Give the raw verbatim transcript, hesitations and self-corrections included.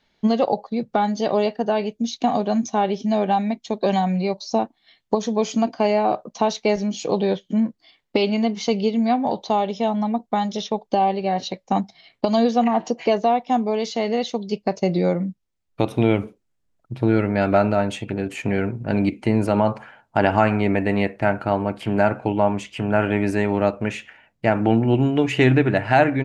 Bunları okuyup bence oraya kadar gitmişken oranın tarihini öğrenmek çok önemli. Yoksa boşu boşuna kaya taş gezmiş oluyorsun. Beynine bir şey girmiyor ama o tarihi anlamak bence çok değerli gerçekten. Ben o yüzden artık gezerken böyle şeylere çok dikkat ediyorum. Katılıyorum. Katılıyorum yani ben de aynı şekilde düşünüyorum. Hani gittiğin zaman hani hangi medeniyetten kalma, kimler kullanmış, kimler revizeye uğratmış. Yani bulunduğum şehirde bile her gün